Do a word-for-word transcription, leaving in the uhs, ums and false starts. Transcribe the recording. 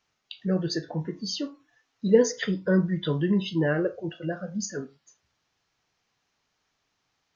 Lors de cette compétition, il inscrit un but en demi-finale contre l'Arabie saoudite.